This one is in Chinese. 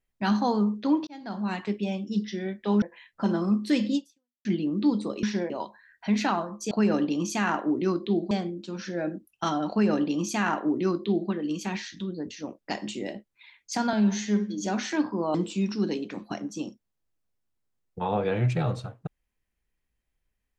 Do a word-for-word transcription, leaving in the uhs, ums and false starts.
然后冬天的话，这边一直都是可能最低是零度左右，是有很少见会有零下五六度，就是呃会有零下五六度或者零下十度的这种感觉，相当于是比较适合人居住的一种环境。哦，原来是这样子。